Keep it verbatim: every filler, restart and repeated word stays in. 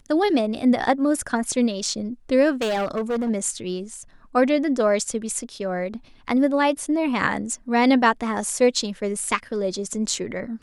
The women, in the utmost consternation, threw a veil over the mysteries, ordered the doors to be secured, and with lights in their hands, ran about the house searching for the sacrilegious intruder.